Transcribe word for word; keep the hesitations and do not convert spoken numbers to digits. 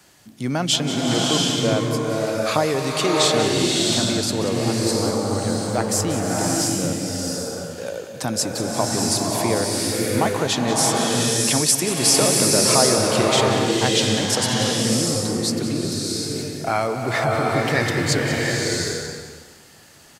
You mentioned in your book that uh, higher education can be a sort of, I'm using my word here, vaccine against the uh, tendency to populism and fear. My question is, can we still be certain that higher education actually makes us more immune to stability? Uh, we can't be certain.